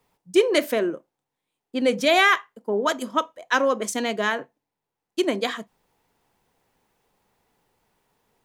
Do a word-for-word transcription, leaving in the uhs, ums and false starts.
Dinde Fello ina jeeya ko waɗi hoɓɓe aroɓe Sénégal ina njaha.